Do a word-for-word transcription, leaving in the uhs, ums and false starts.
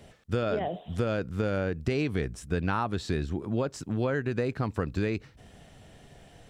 The yes. the the Davids, the novices. What's where do they come from? Do they